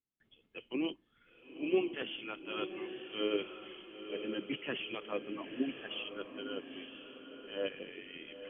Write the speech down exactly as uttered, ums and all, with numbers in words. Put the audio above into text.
Bunu umum təşkilatlara, e, bir təşkilat adına umum təşkilatlara e,